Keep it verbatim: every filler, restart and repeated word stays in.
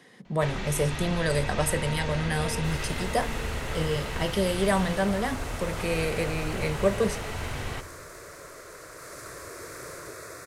Bueno, ese estímulo que capaz se tenía con una dosis más chiquita, eh, hay que ir aumentándola, porque el, el cuerpo es